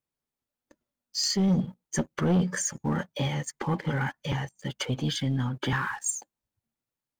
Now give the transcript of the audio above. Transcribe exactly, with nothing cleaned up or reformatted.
Soon, the breaks were as popular as the traditional jazz.